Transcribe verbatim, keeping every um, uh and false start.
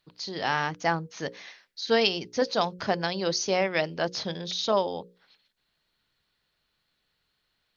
质啊，这样子。所以这种可能有些人的承受